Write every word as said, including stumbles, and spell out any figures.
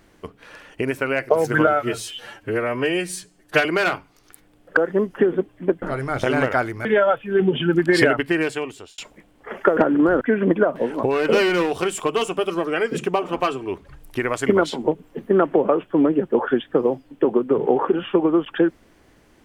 Είναι στα Λέα της τηλεφωνικής γραμμής. Καλημέρα. Καλημέρα. Καλημέρα. Καλημέρα. Κύριε Βασίλη μου, συλληπιτήρια. Συλληπιτήρια σε όλους σας. Καλημέρα. Ποιος μιλάω. Ο, εδώ είναι ο Χρήστος Κοντός, ο Πέτρος Μαργανίδης και ο Μπάλος Παπάζογλου. Κύριε Βασίλη μας. Τι να πω, ας πούμε για τον Χρήστο εδώ, τον Κοντό. Ο Χρήστος ο Κοντός ξέρει